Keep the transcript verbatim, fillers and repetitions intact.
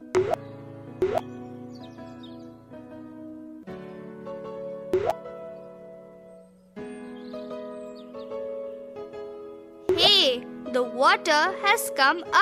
Hey, the water has come up.